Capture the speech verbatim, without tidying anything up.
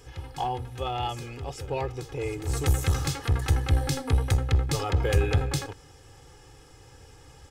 of um, of Sport Detail. Je me rappelle.